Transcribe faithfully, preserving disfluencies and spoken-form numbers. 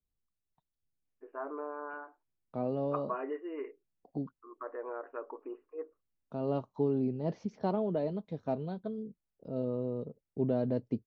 Di sana apa Kalau aja sih ku- tempat yang harus aku visit? kalau kuliner sih sekarang udah enak ya karena kan eh, udah ada